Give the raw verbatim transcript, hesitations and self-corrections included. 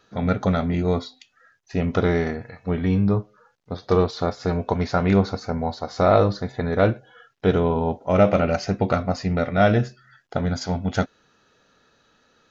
Comer con amigos siempre es muy lindo. Nosotros hacemos, con mis amigos hacemos asados en general, pero ahora para las épocas más invernales también hacemos mucha